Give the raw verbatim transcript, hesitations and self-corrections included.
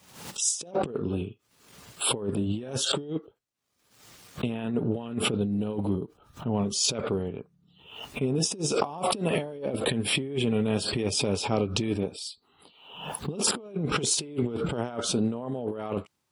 separately for the yes group and one for the no group. I want it separated. Okay, and this is often an area of confusion in S P S S, how to do this. Let's go ahead and proceed with perhaps a normal route of